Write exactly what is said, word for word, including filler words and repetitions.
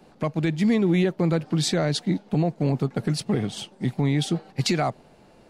para poder diminuir a quantidade de policiais que tomam conta daqueles presos. E com isso, retirar